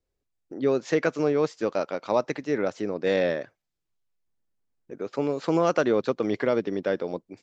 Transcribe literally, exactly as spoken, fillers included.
よ生活の様式とかが変わってきているらしいので、えっと、その、そのあたりをちょっと見比べてみたいと思って、